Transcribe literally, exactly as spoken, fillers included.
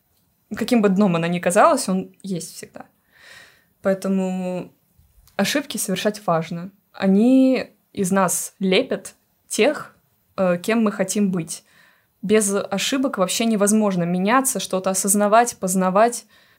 каким бы дном она ни казалась, он есть всегда. Поэтому ошибки совершать важно. Они из нас лепят тех, кем мы хотим быть. Без ошибок вообще невозможно меняться, что-то осознавать, познавать.